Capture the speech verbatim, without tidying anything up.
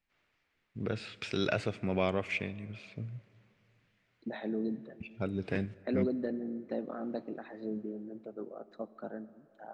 بس بس للأسف ما بعرفش يعني بس. ده حلو جدا. مش حل تاني. حلو مم. جدا ان انت يبقى عندك الاحاسيس دي، وان انت تبقى تفكر ان